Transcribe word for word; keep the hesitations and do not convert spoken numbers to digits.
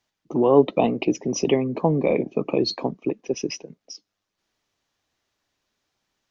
The World Bank is considering Congo for post-conflict assistance.